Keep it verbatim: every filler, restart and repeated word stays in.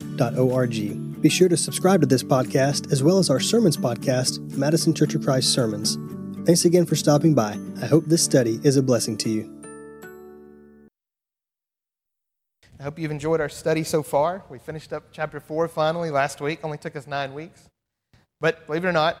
dot org. Be sure to subscribe to this podcast as well as our sermons podcast, Madison Church of Christ Sermons. Thanks again for stopping by. I hope this study is a blessing to you. I hope you've enjoyed our study so far. We finished up chapter four finally last week. Only took us nine weeks. But believe it or not,